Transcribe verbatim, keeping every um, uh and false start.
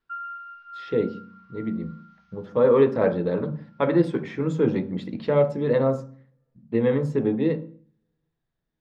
şey ne bileyim mutfağı öyle tercih ederdim. Ha bir de sö- şunu söyleyecektim işte iki artı bir en az dememin sebebi